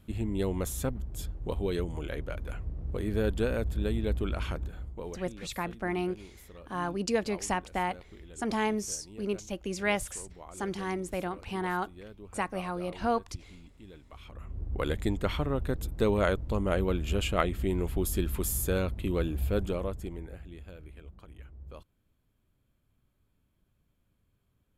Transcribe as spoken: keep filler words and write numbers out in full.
يوم السبت وهو يوم العبادة. وإذا جاءت ليلة الأحد with prescribed burning, uh, we do have to accept that sometimes we need to take these risks, sometimes they don't pan out exactly how we had hoped. ولكن تحركت دواعي الطمع والجشع في نفوس الفساق والفجرة من أهل هذه القرية.